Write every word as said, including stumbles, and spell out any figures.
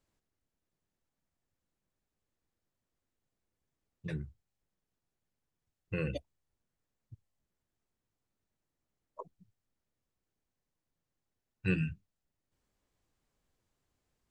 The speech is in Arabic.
مم. مم. مم.